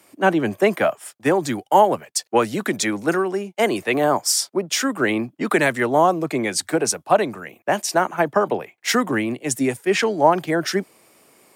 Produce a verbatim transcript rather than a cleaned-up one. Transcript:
not even think of. They'll do all of it, while you can do literally anything else. With TruGreen, you can have your lawn looking as good as a putting green. That's not hyperbole. TruGreen is the official lawn care treatment.